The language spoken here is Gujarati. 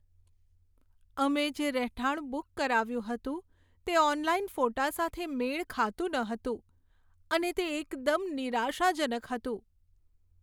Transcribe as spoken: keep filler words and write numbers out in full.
અમે જે રહેઠાણ બુક કરાવ્યું હતું તે ઓનલાઈન ફોટા સાથે મેળ ખાતું ન હતું અને તે એકદમ નિરાશાજનક હતું.